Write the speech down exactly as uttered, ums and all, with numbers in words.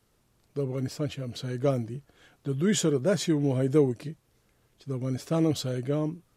د افغانستان چې همسایګان دي د دوی سره داسې یو معاهده وکړي چې د افغانستان همسایګان